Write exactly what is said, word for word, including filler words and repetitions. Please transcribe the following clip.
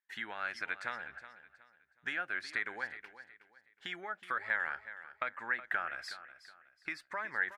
few eyes at a time. The others stayed awake. He worked for Hera, a great goddess. His primary